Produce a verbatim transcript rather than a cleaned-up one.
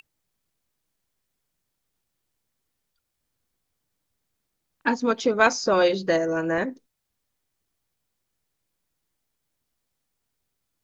As motivações dela, né?